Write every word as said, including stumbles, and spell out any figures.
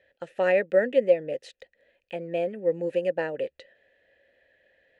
A fire burned in their midst, and men were moving about it.